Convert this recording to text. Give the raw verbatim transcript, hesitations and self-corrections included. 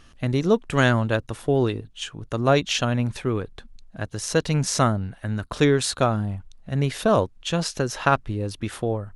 And he looked round at the foliage, with the light shining through it, at the setting sun and the clear sky, and he felt just as happy as before.